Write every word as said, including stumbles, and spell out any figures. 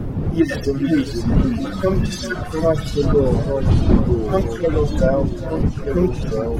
Yes, indeed. Come to sacrifice the Lord, come to yourself, come to yourself.